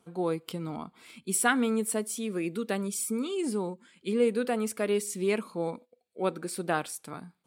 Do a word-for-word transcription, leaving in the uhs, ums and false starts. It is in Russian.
дорогое кино. И сами инициативы, идут они снизу или идут они скорее сверху от государства?